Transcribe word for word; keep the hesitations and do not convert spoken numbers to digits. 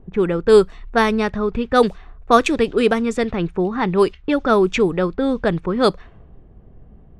chủ đầu tư và nhà thầu thi công, Phó Chủ tịch Ủy ban nhân dân thành phố Hà Nội yêu cầu chủ đầu tư cần phối hợp